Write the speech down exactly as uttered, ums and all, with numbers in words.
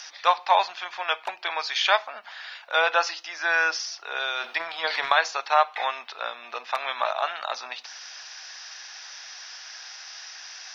Doch eintausendfünfhundert Punkte muss ich schaffen, äh, dass ich dieses äh, Ding hier gemeistert habe und ähm, dann fangen wir mal an. Also nicht